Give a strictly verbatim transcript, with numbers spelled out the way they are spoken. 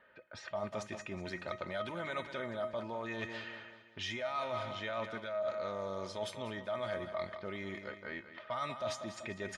s fantastickým muzikantom. A druhé meno, ktoré mi napadlo, je žiaľ, žiaľ teda uh, zosnulý Dano Heriban, ktorý uh, fantastické detské